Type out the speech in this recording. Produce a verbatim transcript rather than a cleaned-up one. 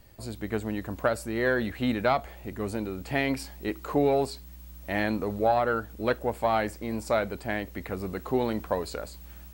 This is because when you compress the air, you heat it up, it goes into the tanks, it cools, and the water liquefies inside the tank because of the cooling process.